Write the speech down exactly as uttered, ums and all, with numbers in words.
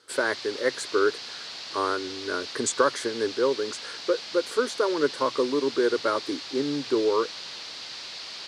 in fact, an expert on uh, construction and buildings. But, but first I want to talk a little bit about the indoor